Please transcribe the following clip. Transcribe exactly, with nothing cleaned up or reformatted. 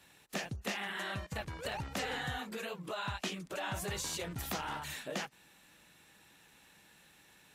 Gruba impreza, rysziem trwa.